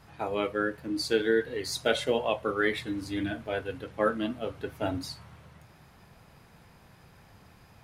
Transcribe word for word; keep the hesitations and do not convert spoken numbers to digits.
however, considered a special operations unit by the Department of Defense.